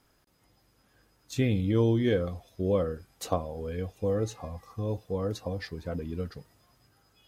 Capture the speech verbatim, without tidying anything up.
近优越虎耳草为虎耳草科虎耳草属下的一个种。